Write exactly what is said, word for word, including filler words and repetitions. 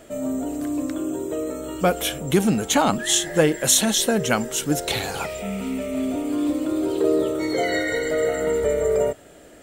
But given the chance, they assess their jumps with care.